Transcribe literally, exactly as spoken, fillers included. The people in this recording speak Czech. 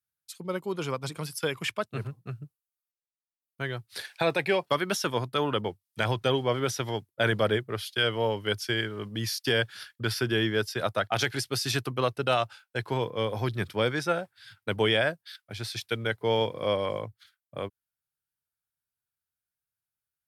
schopen jako udržovat. Neříkám si, co je jako špatně. Mm-hmm. Mega. Hele, tak jo, bavíme se o hotelu, nebo ne hotelu, bavíme se o anybody, prostě o věci, místě, kde se dějí věci a tak. A řekli jsme si, že to byla teda jako uh, hodně tvoje vize, nebo je, a že jsi ten jako uh, uh,